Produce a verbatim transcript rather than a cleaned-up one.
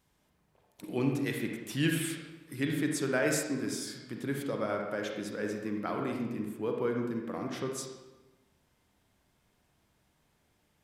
und effektiv Hilfe zu leisten. Das betrifft aber auch beispielsweise den baulichen, den vorbeugenden Brandschutz.